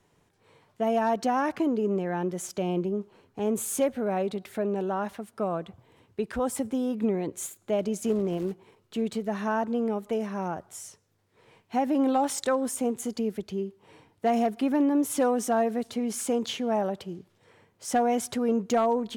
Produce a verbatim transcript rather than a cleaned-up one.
They are darkened in their understanding and separated from the life of God because of the ignorance that is in them due to the hardening of their hearts. Having lost all sensitivity, they have given themselves over to sensuality, so as to indulge